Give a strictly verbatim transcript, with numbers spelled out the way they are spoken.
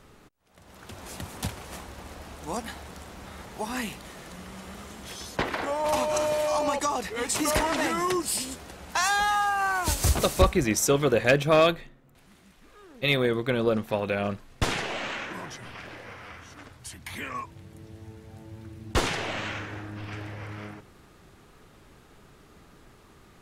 What? Why? Oh, oh my god! It's He's coming! Use. Ah! What the fuck is he, Silver the Hedgehog? Anyway, we're gonna let him fall down. Roger. To kill.